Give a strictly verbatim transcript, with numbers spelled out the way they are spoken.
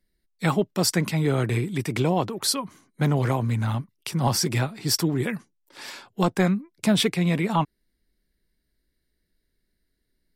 Jag hoppas den kan göra dig lite glad också med några av mina knasiga historier. Och att den kanske kan ge dig an-